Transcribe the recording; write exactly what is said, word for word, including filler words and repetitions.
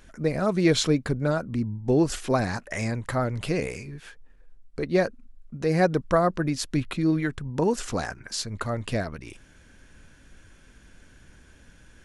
They obviously could not be both flat and concave, but yet they had the properties peculiar to both flatness and concavity.